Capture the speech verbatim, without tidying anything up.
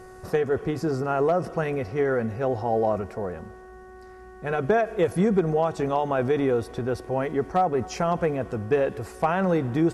favorite pieces, and I love playing it here in Hill Hall Auditorium. And I bet if you've been watching all my videos to this point, you're probably chomping at the bit to finally do